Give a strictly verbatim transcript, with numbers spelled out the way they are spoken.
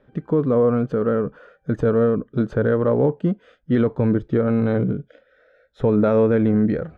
lavaron el cerebro, el cerebro, el cerebro a Bucky y lo convirtieron en el soldado del invierno.